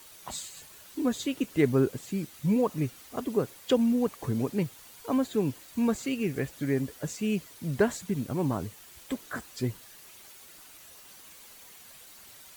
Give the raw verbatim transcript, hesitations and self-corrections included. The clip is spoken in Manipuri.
ꯑꯁ ꯃꯁꯤꯒꯤ ꯇꯦꯕꯜ ꯑꯁꯤ ꯃꯣꯠꯂꯤ ꯑꯗꯨꯒ ꯆꯃꯣꯠ ꯈꯣꯏꯃꯣꯠꯅꯤ ꯑꯃꯁꯨꯡ ꯃꯁꯤꯒꯤ ꯔꯦꯁꯇꯨꯔꯦꯟꯠ ꯑꯁꯤ ꯗꯁꯠꯕꯤꯟ ꯑꯃ ꯃꯥꯜꯂꯤ꯫ ꯇꯨꯀꯠꯆꯩ!